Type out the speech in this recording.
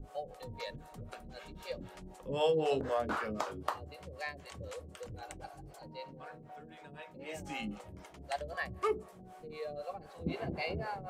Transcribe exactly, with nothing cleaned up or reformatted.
Ồ, điều khiển là tín hiệu. Oh my god. À, tín hiệu ga điện tử được là lắp đặt ở trên cái, ra đường này. Thì uh, các bạn chú ý là cái uh,